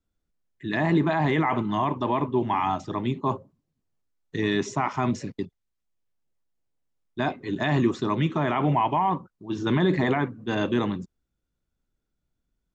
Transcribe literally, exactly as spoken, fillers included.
الاهلي بقى هيلعب النهارده برضو مع سيراميكا آه، الساعه خمسة كده. لا، الاهلي وسيراميكا هيلعبوا مع بعض، والزمالك هيلعب آه، بيراميدز.